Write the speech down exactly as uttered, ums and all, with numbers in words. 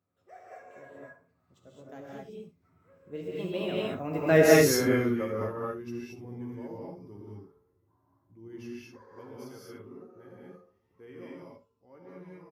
A gente vai colocar aqui. Verifiquem bem, ó, onde está esse... do comando do eixo balanceador, né? Daí, ó, olha